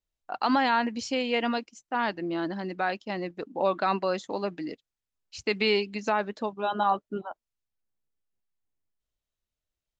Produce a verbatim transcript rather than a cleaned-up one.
Ama yani bir şeye yaramak isterdim yani hani belki hani bir organ bağışı olabilir. İşte bir güzel bir toprağın altında.